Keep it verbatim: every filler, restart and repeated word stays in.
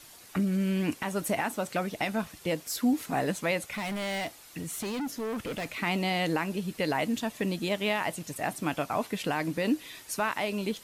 Also zuerst war es, glaube ich, einfach der Zufall. Es war jetzt keine Sehnsucht oder keine lang gehegte Leidenschaft für Nigeria, als ich das erste Mal dort aufgeschlagen bin. Es war eigentlich